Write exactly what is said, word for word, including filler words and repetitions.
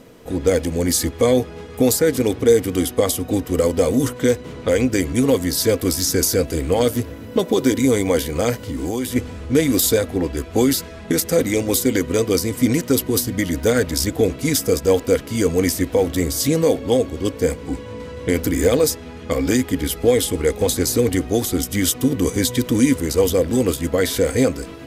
A Faculdade Municipal com sede no prédio do Espaço Cultural da U R C A, ainda em mil novecentos e sessenta e nove, não poderiam imaginar que hoje, meio século depois, estaríamos celebrando as infinitas possibilidades e conquistas da autarquia municipal de ensino ao longo do tempo. Entre elas, a lei que dispõe sobre a concessão de bolsas de estudo restituíveis aos alunos de baixa renda,